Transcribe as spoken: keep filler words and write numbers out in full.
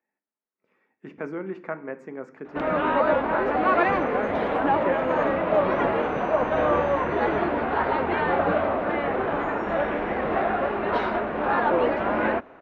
Ich persönlich kann Metzingers Kritik...